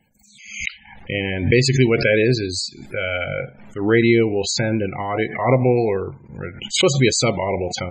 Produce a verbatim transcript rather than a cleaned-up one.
And basically what that is is uh, the radio will send an audi- audible or, or it's supposed to be a sub-audible tone.